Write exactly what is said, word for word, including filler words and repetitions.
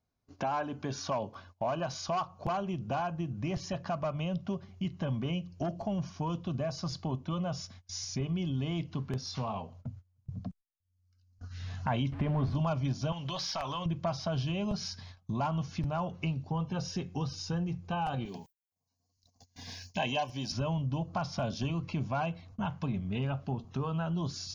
Detalhe, pessoal, olha só a qualidade desse acabamento e também o conforto dessas poltronas semi-leito, pessoal. Aí temos uma visão do salão de passageiros. Lá no final encontra-se o sanitário. Daí a visão do passageiro que vai na primeira poltrona no